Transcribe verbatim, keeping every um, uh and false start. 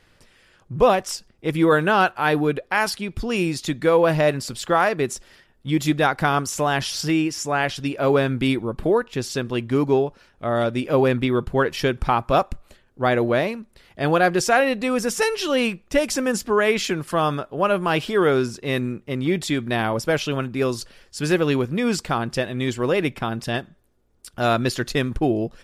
But if you are not, I would ask you please to go ahead and subscribe. It's youtube.com slash C slash the OMB report. Just simply Google uh, the O M B report. It should pop up right away. And what I've decided to do is essentially take some inspiration from one of my heroes in, in YouTube now, especially when it deals specifically with news content and news-related content, uh, Mister Tim Pool.